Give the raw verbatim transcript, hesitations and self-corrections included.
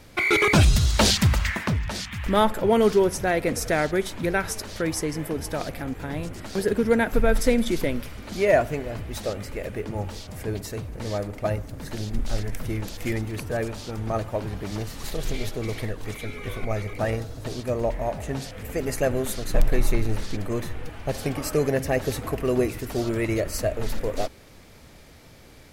Mark, a one-all draw today against Stourbridge, your last pre-season for the start of the campaign. Was it a good run out for both teams, do you think? Yeah, I think uh, we're starting to get a bit more fluency in the way we're playing. Obviously, having a few few injuries today, with Malachi was a big miss. I still think we're still looking at different different ways of playing. I think we've got a lot of options. Fitness levels, like I said, pre-season has been good. I think it's still going to take us a couple of weeks before we really get settled, but that